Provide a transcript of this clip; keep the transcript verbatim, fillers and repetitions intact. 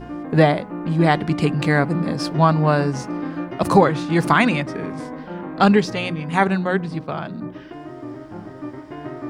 that you had to be taken care of in this. One was, of course, your finances, understanding, having an emergency fund.